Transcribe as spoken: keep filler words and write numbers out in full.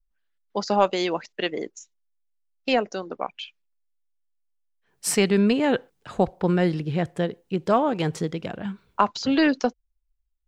Och så har vi åkt bredvid. Helt underbart. Ser du mer hopp och möjligheter idag än tidigare? Absolut att